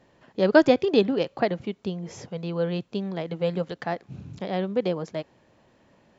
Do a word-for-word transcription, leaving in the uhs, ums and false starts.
ya because they I think they look at quite a few things when they were rating like the value of the card like I remember there was like